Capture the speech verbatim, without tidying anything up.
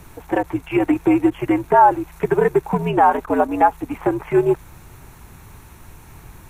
La strategia dei paesi occidentali, che dovrebbe culminare con la minaccia di sanzioni